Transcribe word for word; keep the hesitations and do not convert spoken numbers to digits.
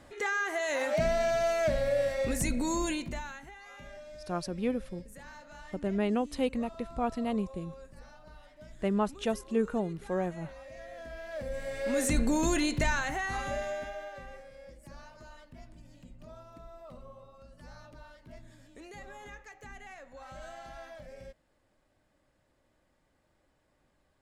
Stars are beautiful, but they may not take an active part in anything. They must just look on forever.